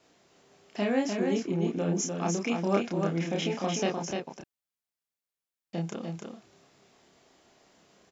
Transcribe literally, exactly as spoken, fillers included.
Parents who live in Woodlands are looking forward to the refreshing concept of the centre.